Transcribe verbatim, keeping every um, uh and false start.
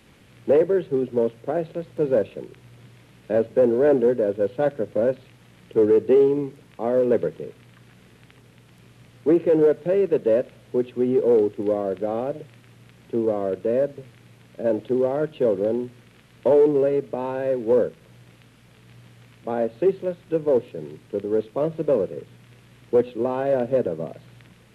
Neighbors whose most priceless possession has been rendered as a sacrifice to redeem our liberty. We can repay the debt which we owe to our God, to our dead, and to our children only by work, by ceaseless devotion to the responsibilities which lie ahead of us.